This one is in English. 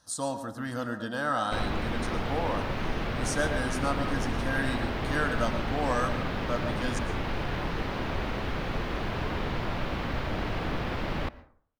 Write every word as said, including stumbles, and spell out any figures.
sold for three hundred denarii and give it to the poor. He said this not because he cared, cared about the poor, but because